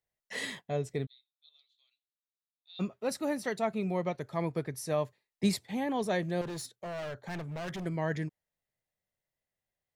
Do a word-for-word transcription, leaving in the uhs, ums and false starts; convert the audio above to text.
Uh, it's gonna be um, let's go ahead and start talking more about the comic book itself. These panels I've noticed are kind of margin to margin